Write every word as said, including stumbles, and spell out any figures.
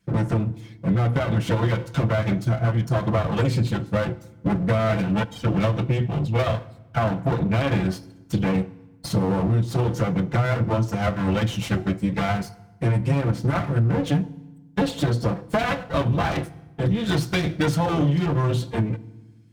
with them. And not that, Michelle, we got to come back and t- have you talk about relationships, right, with God and relationship with other people as well, how important that is today. So uh, we're so excited, but God wants to have a relationship with you guys. And again, it's not religion, it's just a fact of life. If you just think this whole universe and